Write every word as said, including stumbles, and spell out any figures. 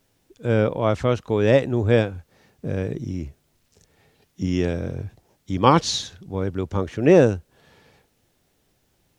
øh, og er først gået af nu her øh, i, i, øh, i marts, hvor jeg blev pensioneret.